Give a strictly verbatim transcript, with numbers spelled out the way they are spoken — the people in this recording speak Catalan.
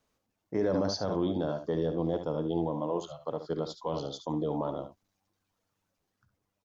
Era massa roïna aquella doneta de llengua melosa per a fer les coses com Déu mana.